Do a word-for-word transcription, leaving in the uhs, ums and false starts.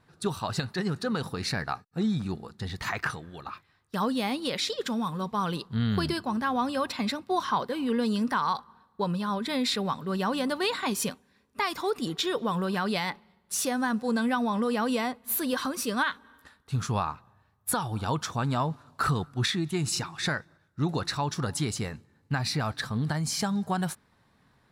就好像真有这么回事的。哎呦，真是太可恶了。谣言也是一种网络暴力，嗯，会对广大网友产生不好的舆论引导。我们要认识网络谣言的危害性，带头抵制网络谣言，千万不能让网络谣言肆意横行啊！听说啊，造谣传谣可不是一件小事儿，如果超出了界限，那是要承担相关的